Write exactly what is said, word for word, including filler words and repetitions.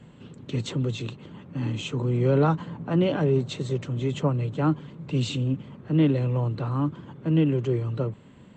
给全部去嗯学个月啦，安尼阿里其实中间厂内讲地形，安尼来浪荡，安尼路这样的。